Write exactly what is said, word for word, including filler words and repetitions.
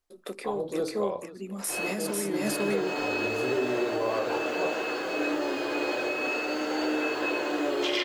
ちょっとあ、本当興味、ですか。興味ありますね。そういうね、そういう。あ、水辺は、まあ、